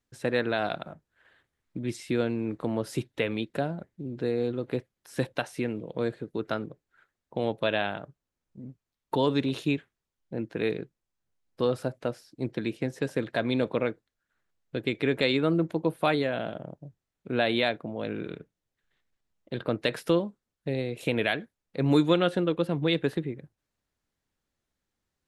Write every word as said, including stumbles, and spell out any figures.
sería la visión como sistémica de lo que se está haciendo o ejecutando, como para codirigir entre todas estas inteligencias el camino correcto. Porque creo que ahí es donde un poco falla la I A, como el, el contexto eh, general. Es muy bueno haciendo cosas muy específicas.